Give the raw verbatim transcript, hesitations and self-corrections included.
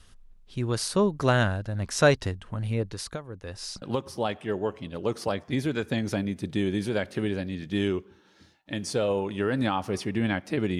He was so glad and excited when he had discovered this. It looks like you're working. It looks like these are the things I need to do. These are the activities I need to do. And so you're in the office, you're doing activities.